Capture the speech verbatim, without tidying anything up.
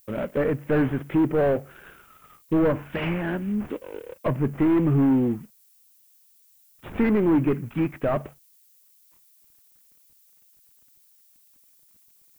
It's, there's just people who are fans of the team who seemingly get geeked up